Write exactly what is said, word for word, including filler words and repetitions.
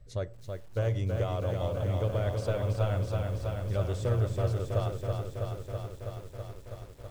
It's like it's like begging God almost. And you go back seven times, you know, the servant must have thought.